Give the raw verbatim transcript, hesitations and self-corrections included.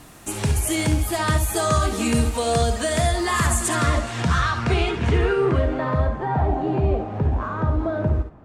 Since I saw you for the last time, I've been through another year.